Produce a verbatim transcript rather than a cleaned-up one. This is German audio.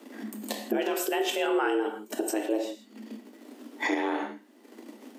Rate of Snatch wäre meiner, tatsächlich. Ja.